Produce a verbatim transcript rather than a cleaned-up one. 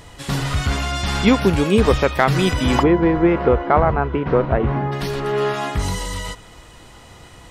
Yuk kunjungi website kami di w w w dot kalananti dot i d.